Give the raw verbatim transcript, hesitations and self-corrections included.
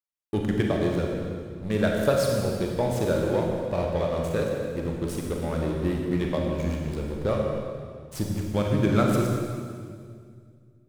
occupée par l'État. Mais la façon dont est pensée la loi par rapport à l'inceste, et donc aussi comment elle est véhiculée par nos juges et nos avocats, c'est du point de vue de l'inceste.